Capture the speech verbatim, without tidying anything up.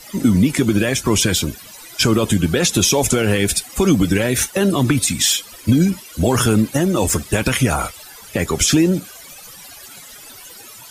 Unieke bedrijfsprocessen, zodat u de beste software heeft voor uw bedrijf en ambities. Nu, morgen en over dertig jaar. Kijk op slim